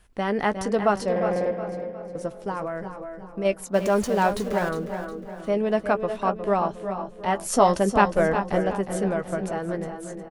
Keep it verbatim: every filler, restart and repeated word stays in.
Then add to the butter of flour. Mix but don't allow to brown. Thin with a cup of hot broth. Add salt and pepper and let it simmer for ten minutes.